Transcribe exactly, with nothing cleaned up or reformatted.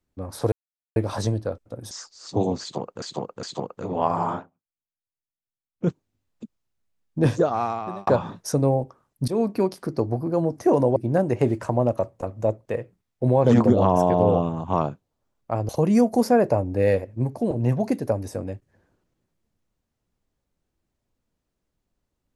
まあ、それが初めてだったんです。そうそうです、そうです、そうです。うわで、ー。いで、なんか、やその状況を聞くと、僕がもう手を伸ばし、なんで蛇噛まなかったんだって思わー、れるとゆぐ、あ思うんですけど、あ、はい。あの、掘り起こされたんで、向こうも寝ぼけてたんですよね。